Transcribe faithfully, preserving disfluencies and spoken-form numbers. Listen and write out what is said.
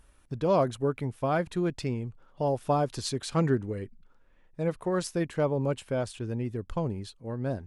The dogs, working five to a team, haul five to six hundred weight, and of course they travel much faster than either ponies or men.